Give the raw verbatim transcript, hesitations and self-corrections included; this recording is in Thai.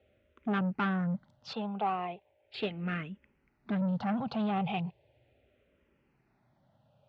ลำปางเชียงรายเชียงใหม่โดยมีทั้งอุทยานแห่ง